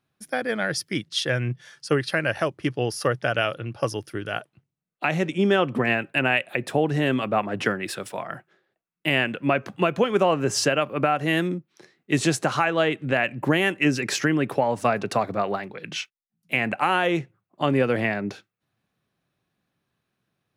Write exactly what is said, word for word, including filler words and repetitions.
is that in our speech? And so we're trying to help people sort that out and puzzle through that. I had emailed Grant and I, I told him about my journey so far. And my my point with all of this setup about him is just to highlight that Grant is extremely qualified to talk about language. And I, on the other hand,